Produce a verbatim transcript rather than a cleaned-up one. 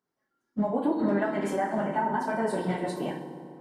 Mobutu promovió la autenticidad como el reclamo más fuerte de su original filosofía.